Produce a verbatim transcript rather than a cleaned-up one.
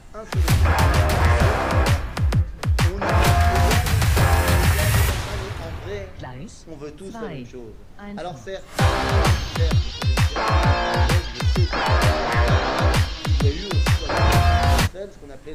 On veut tous la même chose. Alors faire, faire il y a eu aussi ce qu'on appelait